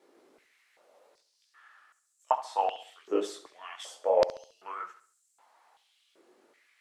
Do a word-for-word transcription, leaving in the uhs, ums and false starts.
That's all for this last ball.